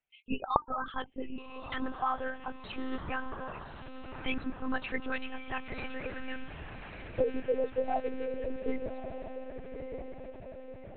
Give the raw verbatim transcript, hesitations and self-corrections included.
He also has me and the father of two young boys. Thank you so much for joining us, Doctor Andrew Abraham. Thank you so much for having me.